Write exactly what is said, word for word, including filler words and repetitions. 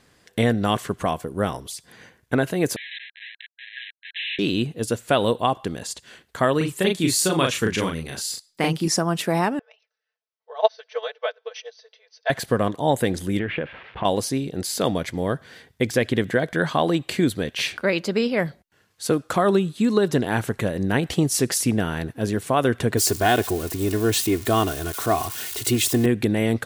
and not-for-profit realms. And I think it's... She is a fellow optimist. Carly, thank you so much for joining us. Thank you so much for having me. We're also joined by the Bush Institute's expert on all things leadership, policy, and so much more, Executive Director Holly Kuzmich. Great to be here. So, Carly, you lived in Africa in nineteen sixty-nine as your father took a sabbatical at the University of Ghana in Accra to teach the new Ghanaian